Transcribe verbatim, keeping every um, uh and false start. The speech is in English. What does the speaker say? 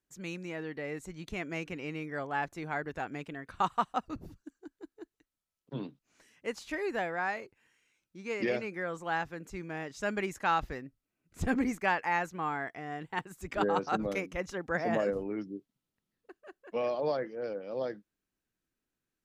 this meme the other day that said you can't make an Indian girl laugh too hard without making her cough. hmm. It's true though, right? You get yeah. Indian girls laughing too much, somebody's coughing. Somebody's got asthma and has to cough. Yeah, somebody, can't catch their breath. Somebody will lose it. Well, I like, uh, I like